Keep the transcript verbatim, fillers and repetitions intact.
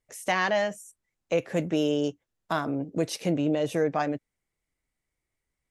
status. It could be, um, which can be measured by